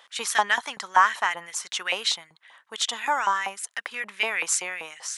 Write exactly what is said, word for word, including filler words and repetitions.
She saw nothing to laugh at in the situation, which to her eyes appeared very serious.